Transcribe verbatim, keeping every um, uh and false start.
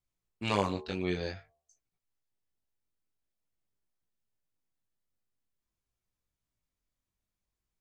No, no tengo idea.